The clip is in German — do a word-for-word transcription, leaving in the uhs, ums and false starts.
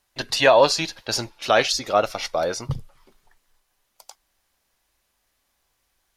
das Tier aussieht, dessen Fleisch Sie gerade verspeisen?